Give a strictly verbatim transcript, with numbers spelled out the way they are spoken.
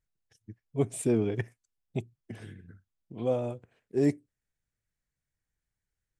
Oui, c'est vrai. Bah, et